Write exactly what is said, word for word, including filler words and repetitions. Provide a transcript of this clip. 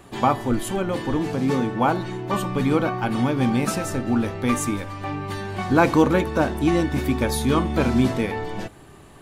bajo el suelo por un periodo igual o superior a nueve meses según la especie. La correcta identificación permite